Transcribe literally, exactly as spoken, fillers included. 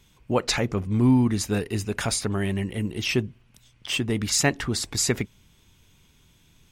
what type of mood is the is the customer in, and, and it should should they be sent to a specific